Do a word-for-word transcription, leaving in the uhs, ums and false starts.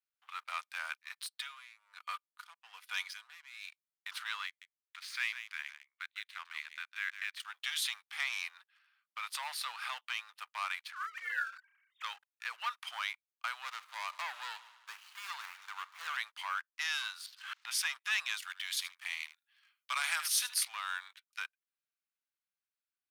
about that. It's doing a couple of things, and maybe it's really the same thing, but you tell me that it's reducing pain, but it's also helping the body to repair. So at one point, I would have thought, oh, well, the healing, the repairing part is the same thing as reducing pain. But I have since learned that